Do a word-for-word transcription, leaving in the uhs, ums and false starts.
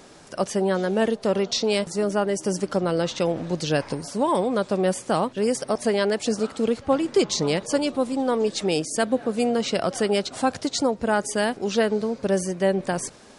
oceniane merytorycznie, związane jest to z wykonalnością budżetu. Złą natomiast to, że jest oceniane przez niektórych politycznie, co nie powinno mieć miejsca, bo powinno się oceniać faktyczną pracę Urzędu Prezydenta.